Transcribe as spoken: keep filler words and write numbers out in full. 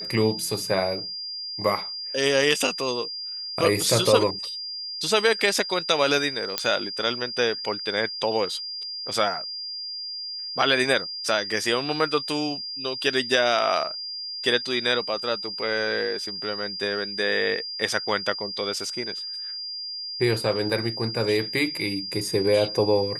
clubs, o sea, va, Eh, ahí está todo. Pero, ahí está ¿tú sabes, todo. tú sabías que esa cuenta vale dinero? O sea, literalmente por tener todo eso. O sea, vale dinero. O sea, que si en un momento tú no quieres ya, quieres tu dinero para atrás, tú puedes simplemente vender esa cuenta con todas esas skins. Sí, o sea, vender mi cuenta de Epic y que se vea todo